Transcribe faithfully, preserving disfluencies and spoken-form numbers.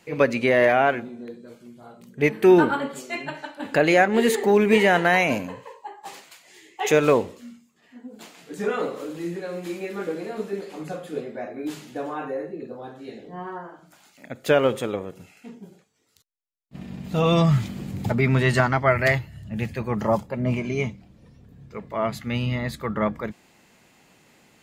एक बज गया यार रितु, कल यार मुझे स्कूल भी जाना है। चलो सुनो, उस दिन हम एंगेजमेंट हो गई ना, उस दिन हम सब छुएंगे पैर, क्योंकि दामाद है ना, दामाद जी है। हाँ चलो चलो। तो अभी मुझे जाना पड़ रहा है रितु को ड्रॉप करने के लिए, तो पास में ही है, इसको ड्रॉप कर